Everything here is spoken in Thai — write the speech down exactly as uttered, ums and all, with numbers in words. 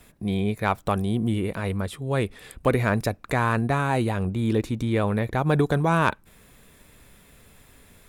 นี้ครับตอนนี้มี เอ ไอ มาช่วยบริหารจัดการได้อย่างดีเลยทีเดียวนะครับมาดูกันว่า